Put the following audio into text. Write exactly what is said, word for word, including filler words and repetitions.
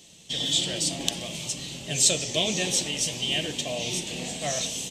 Stress on their bones. And so the bone densities in Neanderthals are